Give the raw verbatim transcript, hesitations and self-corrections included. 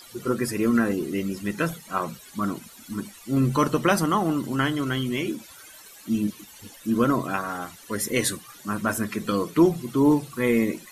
Yo creo que sería una de, de mis metas, ah, bueno, un corto plazo, ¿no? Un, un año, un año y medio. Y, y bueno, ah, pues eso, más, más que todo. Tú, tú, eh,